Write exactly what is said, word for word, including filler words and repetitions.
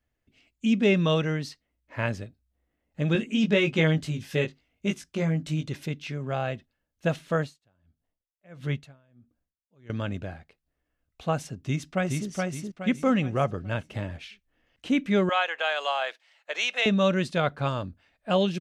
eBay Motors has it. And with eBay Guaranteed Fit, it's guaranteed to fit your ride the first time, every time, or your money back. Plus, at these prices, these prices, these prices you're burning prices, rubber, prices, not cash. Keep your ride or die alive at ebay motors dot com. Eligible